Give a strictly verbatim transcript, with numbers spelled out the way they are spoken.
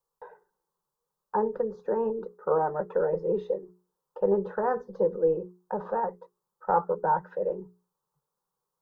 Unconstrained parameterization can intransitively affect proper backfitting.